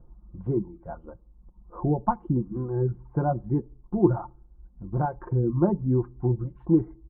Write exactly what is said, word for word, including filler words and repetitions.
Dziennikarze. Chłopaki z Straswiecpura. Brak mediów publicznych